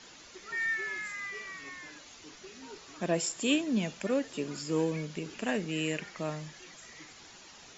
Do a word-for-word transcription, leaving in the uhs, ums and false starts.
растения против зомби проверка